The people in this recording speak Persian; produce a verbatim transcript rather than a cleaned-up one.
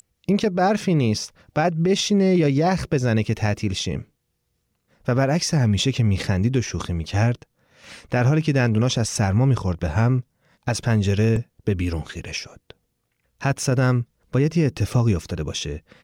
این که برفی نیست، بعد بشینه یا یخ بزنه که تعطیل شیم. و برعکس همیشه که میخندید و شوخی میکرد، در حالی که دندوناش از سرما میخورد به هم، از پنجره به بیرون خیره شد. حد زدم باید یه اتفاقی افتاده باشه